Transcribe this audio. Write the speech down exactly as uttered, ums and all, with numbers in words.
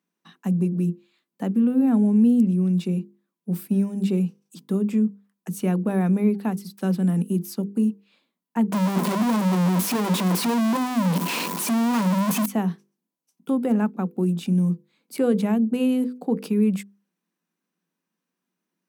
agbègbè tàbí lórí àwọn méèlì oúnjẹ. Òfin oúnjẹ, ìtọ́jú àti agbára Amẹ́ríkà ti two thousand eight sọ pé agbègbè tàbí agbègbè tí ọjà tí ó gbòòrò tí wà ní títà tó bẹ̀ lápapọ̀ ìjìnnà tí ọjà gbé kò kéré jù